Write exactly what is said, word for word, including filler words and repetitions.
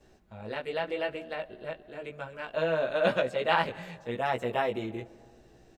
แลบลิ้นแลบลิ้นแลบลิ้นแลบแลบลิ้นมาข้างหน้าเออเออใช้ได้ใช้ได้ใช้ได้ดีดิ